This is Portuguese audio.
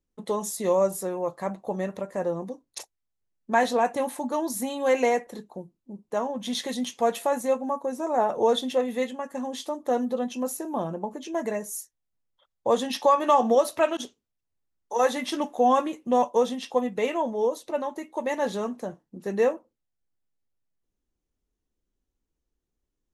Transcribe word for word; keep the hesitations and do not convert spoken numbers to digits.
eu tô ansiosa, eu acabo comendo pra caramba. Mas lá tem um fogãozinho elétrico. Então, diz que a gente pode fazer alguma coisa lá. Ou a gente vai viver de macarrão instantâneo durante uma semana. É bom que a gente emagrece. Ou a gente come no almoço para não. Ou a gente não come, no- ou a gente come bem no almoço para não ter que comer na janta. Entendeu?